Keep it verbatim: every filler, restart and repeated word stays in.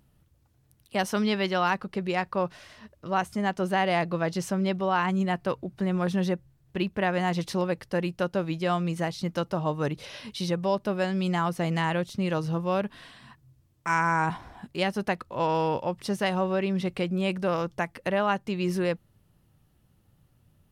ja som nevedela ako keby ako vlastne na to zareagovať, že som nebola ani na to úplne možno, že pripravená, že človek, ktorý toto videl, mi začne toto hovoriť. Čiže bol to veľmi naozaj náročný rozhovor a ja to tak o, občas aj hovorím, že keď niekto tak relativizuje